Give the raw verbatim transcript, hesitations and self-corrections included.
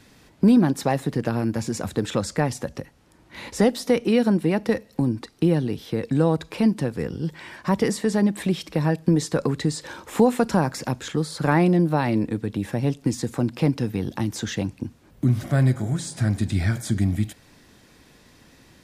Niemand zweifelte daran, dass es auf dem Schloss geisterte. Selbst der ehrenwerte und ehrliche Lord Canterville hatte es für seine Pflicht gehalten, Mister Otis vor Vertragsabschluss reinen Wein über die Verhältnisse von Canterville einzuschenken. Und meine Großtante, die Herzogin Witwe...